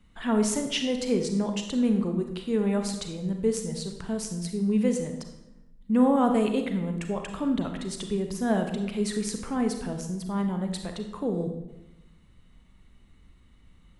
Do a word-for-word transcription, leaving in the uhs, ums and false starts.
how essential it is not to mingle with curiosity in the business of persons whom we visit, nor are they ignorant what conduct is to be observed in case we surprise persons by an unexpected call.